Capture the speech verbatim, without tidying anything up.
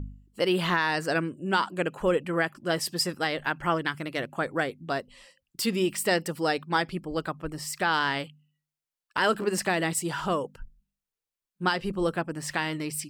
that he has, and I'm not going to quote it directly, specifically, I'm probably not going to get it quite right, but to the extent of like, my people look up in the sky, I look up in the sky and I see hope. My people look up in the sky and they see